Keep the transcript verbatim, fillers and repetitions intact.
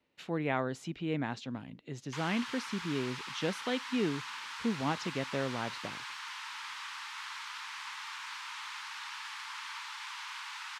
forty hours C P A Mastermind is designed for C P As just like you who want to get their lives back.